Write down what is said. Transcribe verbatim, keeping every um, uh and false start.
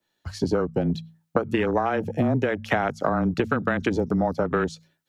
box is opened, but the alive and dead cats are in different branches of the multiverse